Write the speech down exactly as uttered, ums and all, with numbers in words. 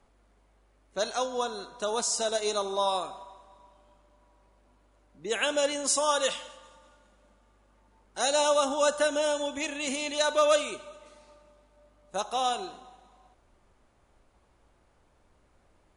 فالأول توسل إلى الله بعمل صالح ألا وهو تمام بره لأبويه، فقال: